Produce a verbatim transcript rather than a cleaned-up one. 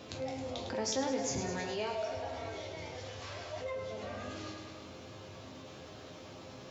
Красавица и маньяк.